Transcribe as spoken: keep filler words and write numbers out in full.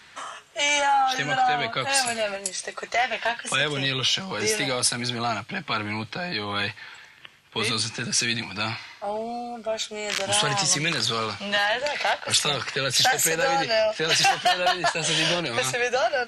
Štima kod tebe, kako si? Evo, nema ništa. Kod tebe, kako si ti? Pa evo, nije loše. Stigao sam iz Milana pre par minuta i pozvao sam te da se vidimo, da. O, baš mi je drago. U stvari ti si mene zvala. Da, da, kako si? A šta, htjela si što pre da vidi? Htjela si što pre da vidi šta sam ti doneo, a? Šta si mi doneo?